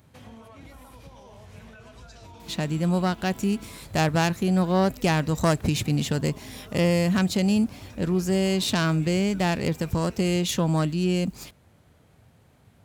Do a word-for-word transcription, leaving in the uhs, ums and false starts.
شدید موقتی در برخی نقاط گرد و خاک پیش بینی شده. همچنین روز شنبه در ارتفاعات شمالی